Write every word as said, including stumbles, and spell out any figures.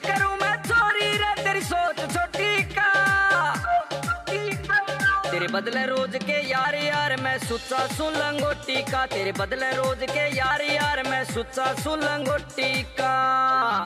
करूं मैं चोरी रे तेरी सोच छोटी का, तेरे बदले रोज के यार यार मैं सुचा सु लंगोटी का, तेरे बदले रोज के यार यार मैं सुचा सु लंगोटी का।